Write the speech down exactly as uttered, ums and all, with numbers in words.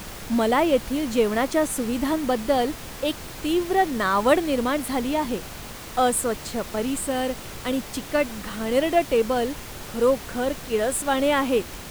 मला येथील जेवणाच्या सुविधांबद्दल एक तीव्र नावड निर्माण झाली आहे. अस्वच्छ परिसर आणि चिकट घाणेरडं टेबल खरोखर किळसवाणे आहेत.